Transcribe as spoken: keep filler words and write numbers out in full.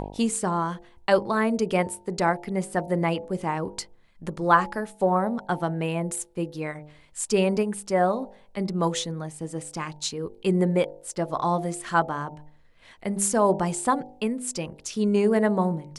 He saw, outlined against the darkness of the night without, the blacker form of a man's figure, standing still and motionless as a statue in the midst of all this hubbub. And so, by some instinct, he knew in a moment